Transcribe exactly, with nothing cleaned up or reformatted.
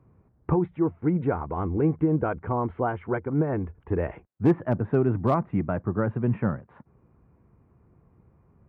Post your free job on linkedin.com slash recommend today. This episode is brought to you by Progressive Insurance.